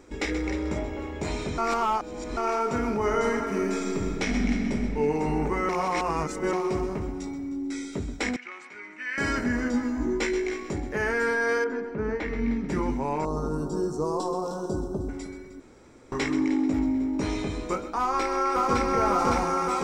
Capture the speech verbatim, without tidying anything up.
I, I've been working over hospital just to give you everything your heart desires. But I